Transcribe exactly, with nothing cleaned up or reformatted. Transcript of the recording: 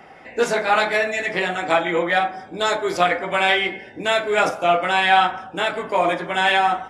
तो सरकारां कह दिंदियां ने खजाना खाली हो गया, ना कोई सड़क बनाई, ना कोई हस्पताल बनाया, ना कोई कॉलेज बनाया।